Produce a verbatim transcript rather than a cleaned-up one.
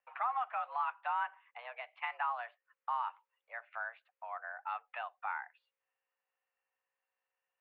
Promo code Locked On, and you'll get ten dollars off your first order of Built Bars.